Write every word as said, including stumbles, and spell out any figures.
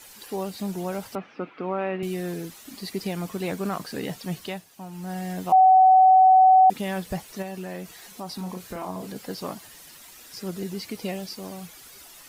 två som går oftast, så då är det ju diskutera med kollegorna också jättemycket om eh, vad du kan göra bättre eller vad som har gått bra och lite så. Så det diskuteras och